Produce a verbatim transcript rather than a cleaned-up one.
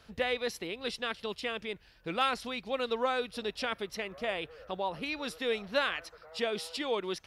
Davis, the English national champion, who last week won on the roads in the Trafford ten K, and while he was doing that, Joe Stewart was